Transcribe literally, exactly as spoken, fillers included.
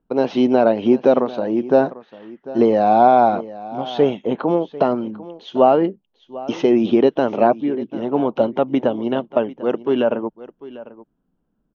Bueno, así naranjita, rosadita, le da, no sé, es como tan suave y se digiere tan rápido y tiene como tantas vitaminas para el cuerpo y la recuperación.